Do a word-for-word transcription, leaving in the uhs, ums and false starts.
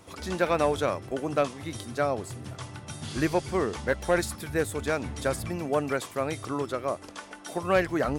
확진자가 나오자 보건당국이 긴장하고 있습니다. 리버풀 맥쿼리 스트리트에 소재한 자스민 원 레스토랑의 근로자가 코로나십구 양